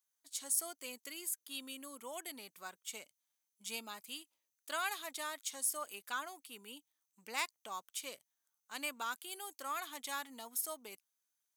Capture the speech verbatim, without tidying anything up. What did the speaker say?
છસો તેત્રીસ કિમીનું road network છે, જેમાંથી ત્રણ હજાર છસો એકાણું કિમી બ્લેક ટોપ છે અને બાકીનું ત્રણ હજાર નવસો બે